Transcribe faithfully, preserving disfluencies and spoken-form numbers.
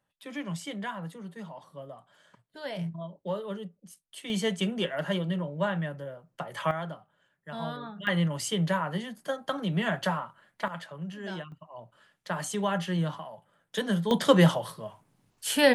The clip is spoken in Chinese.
就这种现榨的，就是最好喝的。嗯，对，我我是去一些景点儿，它有那种外面的摆摊儿的，然后嗯，卖那种现榨的，就是当当你面儿榨，榨橙汁也是的，好，榨西瓜汁也好，真的是都特别好喝。确